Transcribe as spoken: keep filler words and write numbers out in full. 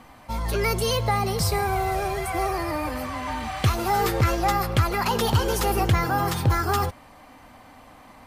Tu me dis pas les choses, non. Allô, allô, allô, et bien, elle dit je te paro, paro.